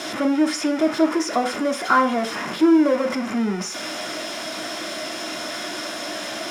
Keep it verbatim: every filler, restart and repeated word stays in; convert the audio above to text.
When you've seen that look as often as I have, you'll know what it means.